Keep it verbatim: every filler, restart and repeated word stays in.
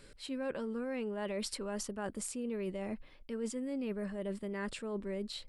She wrote alluring letters to us about the scenery there. It was in the neighborhood of the Natural Bridge.